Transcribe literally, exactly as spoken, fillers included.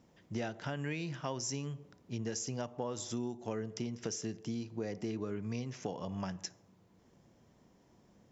They are currently housing in the Singapore Zoo quarantine facility where they will remain for a month.